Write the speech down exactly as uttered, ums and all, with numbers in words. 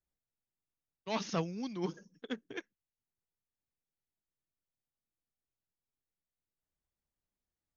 Nossa, Uno?